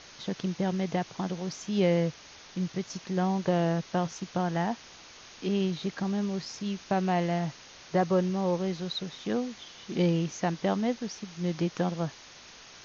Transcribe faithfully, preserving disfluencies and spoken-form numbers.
ce qui me permet d'apprendre aussi euh, une petite langue euh, par-ci par-là. Et j'ai quand même aussi pas mal euh, d'abonnements aux réseaux sociaux et ça me permet aussi de me détendre